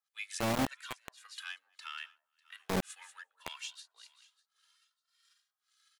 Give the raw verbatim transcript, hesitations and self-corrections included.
We examine the couples from time to time and move forward cautiously.